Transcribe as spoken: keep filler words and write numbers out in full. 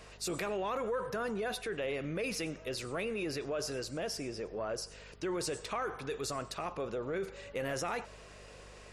So got a lot of work done yesterday. Amazing, as rainy as it was and as messy as it was, there was a tarp that was on top of the roof. And as I